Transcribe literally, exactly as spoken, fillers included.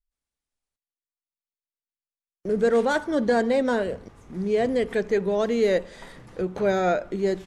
Verovatno da nema nijedne kategorije koja je